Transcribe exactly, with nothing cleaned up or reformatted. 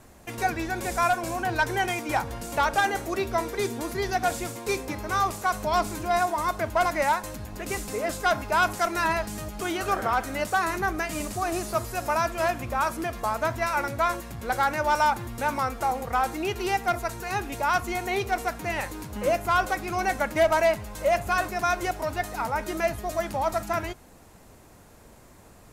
Reason के कारण उन्होंने लगने नहीं दिया। टाटा ने पूरी कंपनी दूसरी जगह शिफ्ट की, कितना उसका कॉस्ट जो है वहां पे बढ़ गया। देखिए देश का विकास करना है तो ये जो राजनेता है ना, मैं इनको ही सबसे बड़ा जो है विकास में बाधक या अड़ंगा लगाने वाला मैं मानता हूँ। राजनीति ये कर सकते हैं, विकास ये नहीं कर सकते हैं। एक साल तक इन्होंने गड्ढे भरे, एक साल के बाद ये प्रोजेक्ट, हालांकि मैं इसको कोई बहुत अच्छा नहीं